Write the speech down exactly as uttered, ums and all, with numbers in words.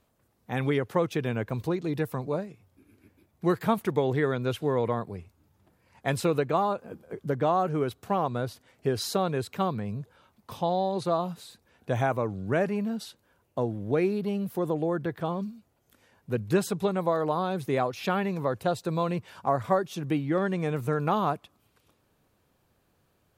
And we approach it in a completely different way. We're comfortable here in this world, aren't we? And so the God, the God who has promised His Son is coming calls us to have a readiness, a waiting for the Lord to come. The discipline of our lives, the outshining of our testimony, our hearts should be yearning, and if they're not,